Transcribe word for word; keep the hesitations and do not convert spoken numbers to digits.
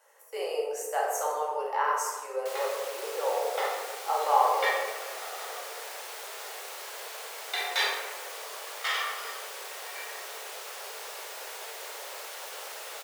things that someone would ask you and what you know about it.